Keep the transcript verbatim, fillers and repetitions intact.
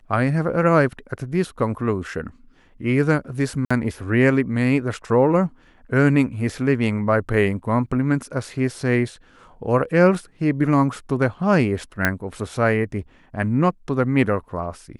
I have arrived at this conclusion. Either this man is really May the stroller, earning his living by paying compliments as he says, or else he belongs to the highest rank of society and not to the middle classes.